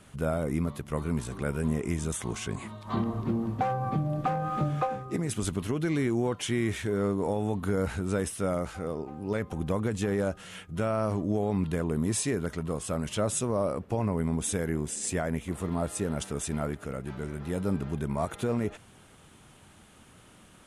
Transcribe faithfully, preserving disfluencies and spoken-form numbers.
da imate programi za gledanje i za slušanje. I mi smo se potrudili uoči ovog zaista lepog događaja da u ovom delu emisije, dakle do osamnaest časova, ponovo imamo seriju sjajnih informacija na što vas i navikao Radio Beograd jedan, da budemo aktuelni.